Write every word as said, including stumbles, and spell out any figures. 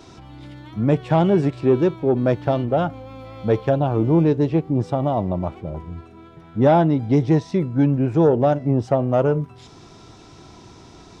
mekanı zikredip o mekanda mekana hulul edecek insanı anlamak lazım. Yani gecesi gündüzü olan insanların